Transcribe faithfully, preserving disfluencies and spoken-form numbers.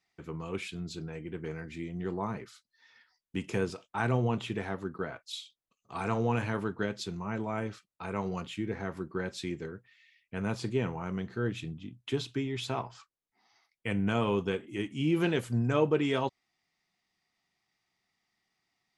emotions and negative energy in your life, because I don't want you to have regrets. I don't want to have regrets in my life. I don't want you to have regrets either. And that's, again, why I'm encouraging you, just be yourself and know that even if nobody else